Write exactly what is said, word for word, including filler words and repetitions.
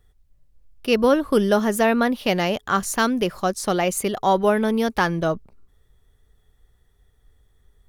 কেৱল ষোল্ল হাজাৰমান সেনাই আসাম দেশত চলাইছিল অবৰ্ণনীয় তাণ্ডৱ